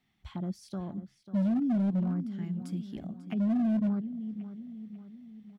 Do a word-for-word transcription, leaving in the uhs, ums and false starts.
pedestal. You need more time to heal, and you need more